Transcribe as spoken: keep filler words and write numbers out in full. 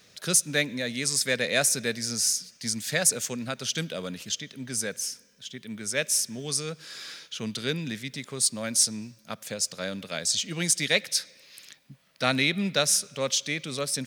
Christen denken ja, Jesus wäre der Erste, der dieses, diesen Vers erfunden hat. Das stimmt aber nicht. Es steht im Gesetz. Es steht im Gesetz, Mose schon drin, Levitikus neunzehn, ab Vers dreiunddreißig. Übrigens direkt daneben, dass dort steht, du sollst den